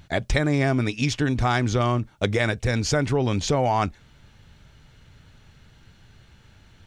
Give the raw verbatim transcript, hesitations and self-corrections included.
at ten a.m. in the Eastern time zone, again at ten Central, and so on.